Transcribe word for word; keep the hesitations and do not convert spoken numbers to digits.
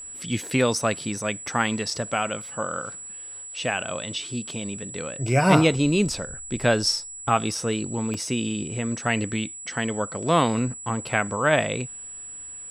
He feels like he's like trying to step out of her shadow, and he can't even do it. Yeah. And yet he needs her, because obviously when we see him trying to be trying to work alone on Cabaret,